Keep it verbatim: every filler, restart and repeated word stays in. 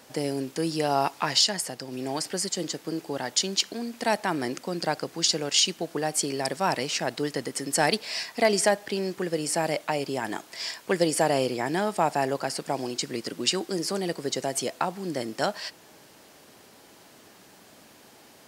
De întâi a șasea două mii nouăsprezece, începând cu ora cinci, un tratament contra căpușelor și populației larvare și adulte de țânțari, realizat prin pulverizare aeriană. Pulverizarea aeriană va avea loc asupra municipiului Târgu Jiu, în zonele cu vegetație abundentă,